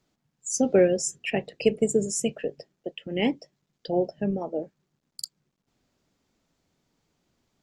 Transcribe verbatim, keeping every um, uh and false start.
Cerberus tried to keep this as a secret, but Toinette told her mother.